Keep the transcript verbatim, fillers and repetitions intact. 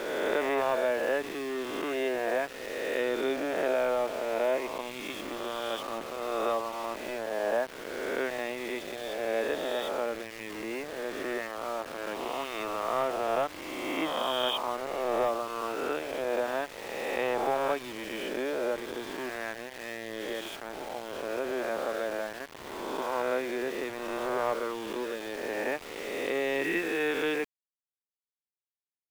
rağbet diyerek ünlüler arasında ikinci sıralama diyerek örneğin geçmişlerde Birleşik Arap Emirliği ve Suriye'nin arasındaki on yılı artarak ilk anlaşmanın sağlanması gündeme bomba gibi düştü. Özellikle Suriye'nin gelişmesi konusunda böyle haberlerinin bunlara göre sevindirici bir haber olduğu belirtilerek biz böyle